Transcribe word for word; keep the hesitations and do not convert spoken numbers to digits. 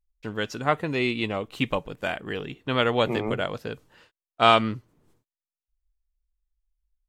introverts, and how can they, you know, keep up with that, really, no matter what mm-hmm. they put out with it. Um,